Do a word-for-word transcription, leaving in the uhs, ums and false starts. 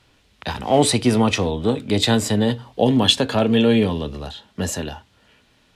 Yani on sekiz maç oldu. Geçen sene on maçta Carmelo'yu yolladılar mesela.